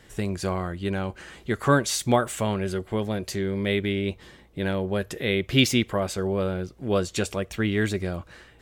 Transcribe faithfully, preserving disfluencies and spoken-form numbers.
things are. You know, your current smartphone is equivalent to maybe, you know, what a P C processor was was just like three years ago.